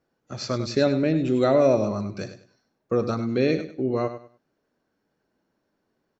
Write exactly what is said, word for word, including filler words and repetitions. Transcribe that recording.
Essencialment jugava de davanter, però també ho va